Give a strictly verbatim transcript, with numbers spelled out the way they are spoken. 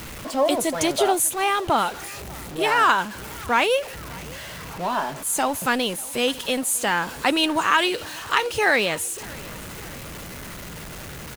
Total it's a slam digital book. slam book. Yeah. yeah. Right? Yeah. So funny. Fake Insta. I mean, how do you... I'm curious.